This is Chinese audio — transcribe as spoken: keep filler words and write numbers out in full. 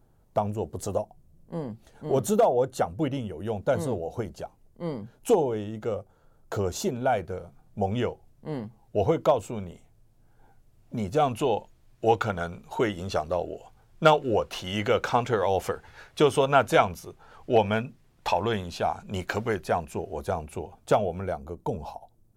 当作不知道。嗯，嗯我知道我讲不一定有用，但是我会讲。嗯，作为一个可信赖的盟友，嗯，我会告诉你，你这样做我可能会影响到我。那我提一个 counter offer， 就是说，那这样子我们讨论一下，你可不可以这样做，我这样做，这样我们两个共好。